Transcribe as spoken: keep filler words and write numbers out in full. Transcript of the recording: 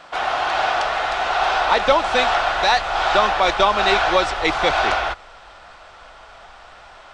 I don't think that dunk by Dominique was a fifty.